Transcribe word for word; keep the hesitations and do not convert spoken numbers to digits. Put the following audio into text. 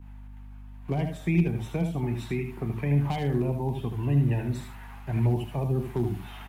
Flaxseed and sesame seed contain higher levels of lignans than most other foods.